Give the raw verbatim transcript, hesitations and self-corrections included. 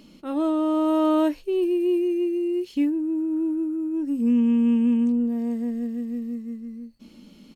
a healing land.